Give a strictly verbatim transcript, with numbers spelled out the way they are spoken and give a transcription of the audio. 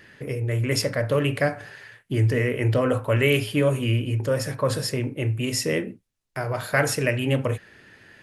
en la Iglesia Católica y en, te- en todos los colegios y, y todas esas cosas se empiece a bajarse la línea, por ejemplo,